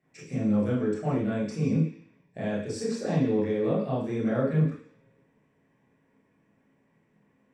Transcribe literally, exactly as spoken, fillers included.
in November twenty nineteen at the sixth Annual Gala of the American